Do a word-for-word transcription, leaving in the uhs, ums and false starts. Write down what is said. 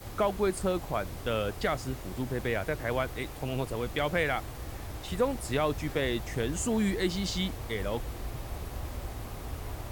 高规车款的驾驶辅助配备啊，在台湾哎，通通都成为标配啦。其中只要具备全速域 A C C L